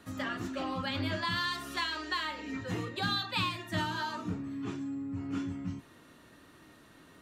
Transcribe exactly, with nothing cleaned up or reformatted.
That's go when you lost somebody through your